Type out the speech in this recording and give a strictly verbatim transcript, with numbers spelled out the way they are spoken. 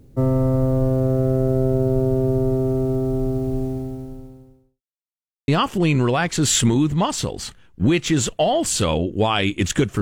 Theophylline relaxes smooth muscles, which is also why it's good for